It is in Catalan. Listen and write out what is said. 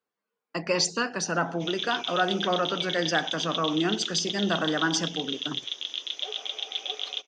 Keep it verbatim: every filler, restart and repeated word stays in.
Aquesta, que serà pública, haurà d'incloure tots aquells actes o reunions que siguen de rellevància pública.